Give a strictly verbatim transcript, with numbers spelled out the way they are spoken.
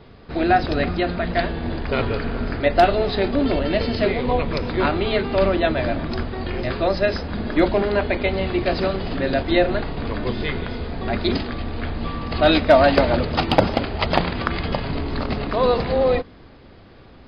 Un lazo de aquí hasta acá, me tardo un segundo, en ese segundo a mí el toro ya me agarra. Entonces yo con una pequeña indicación de la pierna, aquí, sale el caballo a galopar. Todo muy